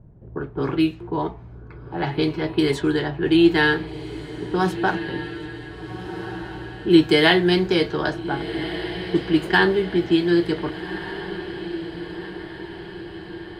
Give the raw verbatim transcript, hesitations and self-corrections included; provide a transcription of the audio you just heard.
Puerto Rico, a la gente aquí del sur de la Florida, de todas partes, literalmente de todas partes, suplicando y pidiendo de que por